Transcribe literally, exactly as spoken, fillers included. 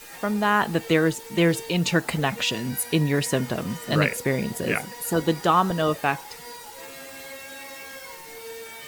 from that, that there's there's interconnections in your symptoms and right. experiences. Yeah. So the domino effect